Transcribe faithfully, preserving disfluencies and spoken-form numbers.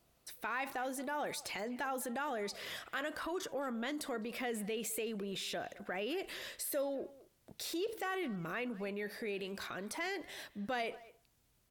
five thousand dollars, ten thousand dollars on a coach or a mentor because they say we should, right? So keep that in mind when you're creating content, but